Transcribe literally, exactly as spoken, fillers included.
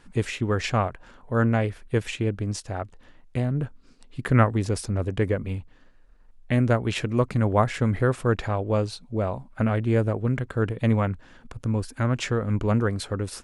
if she were shot, or a knife if she had been stabbed, and he could not resist another dig at me. And that we should look in a washroom here for a towel was, well, an idea that wouldn't occur to anyone but the most amateur and blundering sort of